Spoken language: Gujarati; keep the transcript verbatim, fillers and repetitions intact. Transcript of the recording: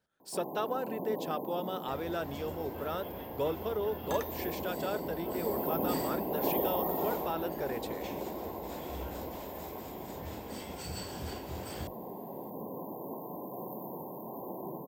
સત્તાવાર રીતે છાપવામાં આવેલા નિયમો ઉપરાંત, ગોલ્ફરો ગોલ્ફ શિષ્ટાચાર તરીકે ઓળખાતા માર્ગદર્શિકાઓનું પણ પાલન કરે છે.